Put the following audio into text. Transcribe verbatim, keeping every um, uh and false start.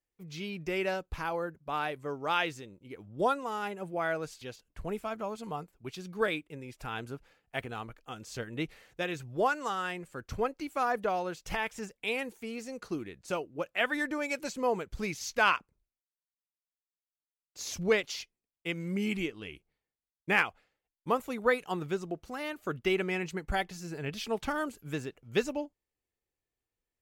G data powered by Verizon. You get one line of wireless, just twenty-five dollars a month, which is great in these times of economic uncertainty. That is one line for twenty-five dollars, taxes and fees included. So whatever you're doing at this moment, please stop. Switch immediately. Now, monthly rate on the Visible plan for data management practices and additional terms, visit Visible